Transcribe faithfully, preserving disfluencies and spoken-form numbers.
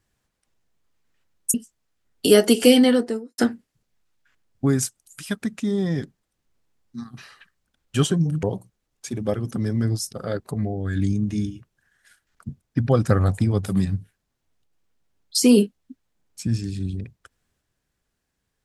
¿Y a ti qué género te gusta? Pues fíjate que mm, yo soy muy rock, sin embargo también me gusta como el indie, tipo alternativo también. Sí, Sí, sí, sí, sí.